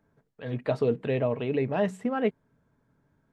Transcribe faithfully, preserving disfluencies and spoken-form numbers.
en el caso del tren era horrible y más encima la